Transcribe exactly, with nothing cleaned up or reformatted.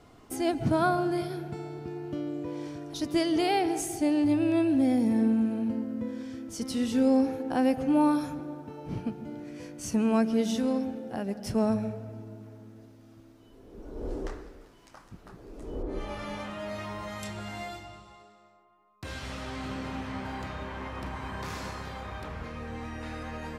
Палим, je t'ai laissé les mêmes. Si tu joues avec moi, c'est moi qui joue avec toi.